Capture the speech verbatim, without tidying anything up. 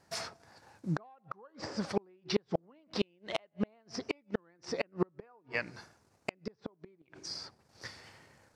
God gracefully just winking at man's ignorance and rebellion and disobedience.